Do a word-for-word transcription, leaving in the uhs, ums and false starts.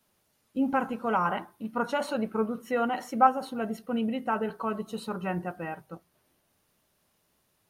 In particolare, il processo di produzione si basa sulla disponibilità del codice sorgente aperto.